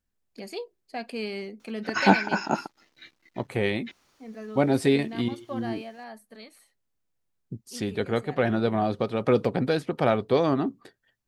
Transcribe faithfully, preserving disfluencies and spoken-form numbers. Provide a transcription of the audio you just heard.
y así, o sea, que, que lo entretengan mientras, Ok. mientras Bueno, nosotros sí, terminamos por ahí y a las tres y sí, yo que creo se que por ahahí nos arranque. demoramos cuatro horas, pero toca entonces preparar todo, ¿no?